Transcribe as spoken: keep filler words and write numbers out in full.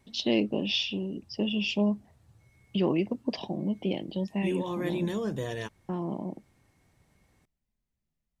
这个是就是说有一个不同的点就在于 You already know about it. 呃